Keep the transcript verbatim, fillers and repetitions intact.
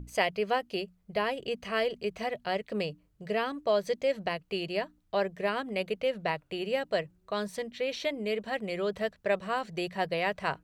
Sativa के diethyl ether अर्क में ग्राम पॉजिटिव बैक्टीरिया और ग्राम नेगेटिव बैक्टीरिया पर कॉन्सन्ट्रेशन निर्भर निरोधक प्रभाव देखा गया था।